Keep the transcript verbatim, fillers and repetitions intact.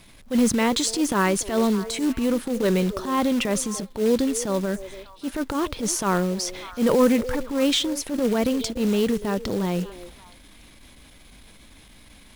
When His Majesty's eyes fell on the two beautiful women clad in dresses of gold and silver, he forgot his sorrows and ordered preparations for the wedding to be made without delay.